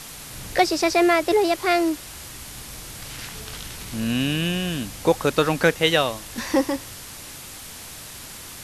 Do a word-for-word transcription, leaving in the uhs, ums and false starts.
ก็chỉ sai mà tí lời giáp hăng. Ừm, cô khởi tôi trong cơ thế giờ.